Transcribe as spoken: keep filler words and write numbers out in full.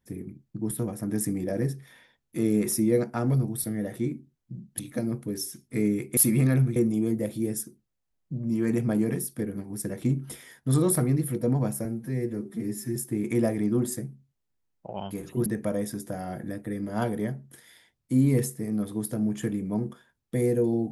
sí, gustos bastante similares. Eh, si bien ambos nos gustan el ají, mexicanos, pues, eh, si bien a los mexicanos el nivel de ají es niveles mayores, pero nos gusta el ají. Nosotros también disfrutamos bastante de lo que es este, el agridulce, Oh, que sí. justo para eso está la crema agria, y este, nos gusta mucho el limón, pero